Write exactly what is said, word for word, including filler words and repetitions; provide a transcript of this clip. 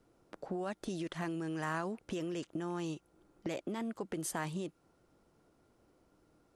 ครัวที่อยู่ทางเมืองลาวเพียงเล็กน้อยและนั่นก็เป็นสาเหตุ